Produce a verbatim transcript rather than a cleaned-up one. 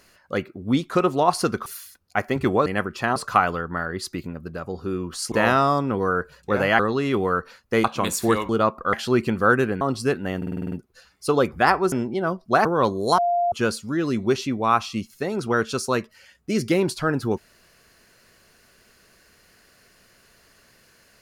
Like, we could have lost to the, I think it was, they never challenged Kyler Murray, speaking of the devil, who slowed down, or were yeah. they early, or they on fourth split up, or actually converted and challenged it. And then, so like, that was, you know, there were a lot of just really wishy-washy things where it's just like, these games turn into a